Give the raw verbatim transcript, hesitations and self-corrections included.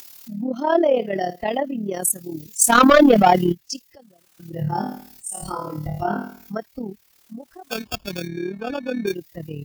ಗುಹಾಲಯಗಳ ತಳವಿನ್ಯಾಸವು ಸಾಮಾನ್ಯವಾಗಿ ಚಿಕ್ಕ ಗರ್ಭಗೃಹ, ಸಭಾಮಂಟಪ ಮತ್ತು ಮುಖಮಂಟಪವನ್ನು ಒಳಗೊಂಡಿರುತ್ತದೆ.